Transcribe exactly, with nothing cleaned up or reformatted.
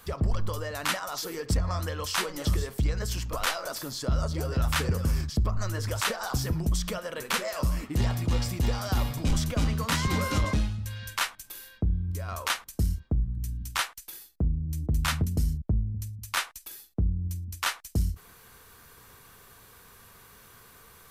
Ya vuelto de la nada, soy el chamán de los sueños que defiende sus palabras cansadas ya del acero. Espanan desgastadas en busca de recreo y la tribu excitada busca mi consuelo. Yo.